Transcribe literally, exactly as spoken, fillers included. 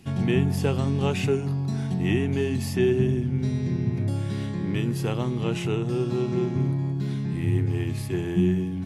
Мен саған ғашық емесем, мен саған ғашық емесем.